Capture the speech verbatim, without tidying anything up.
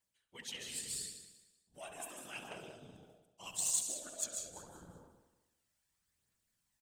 which is, what is the level of sport?